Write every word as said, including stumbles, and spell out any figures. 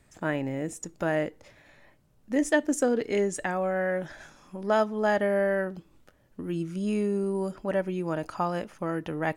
finest, but this episode is our love letter review, whatever you want to call it, for Direct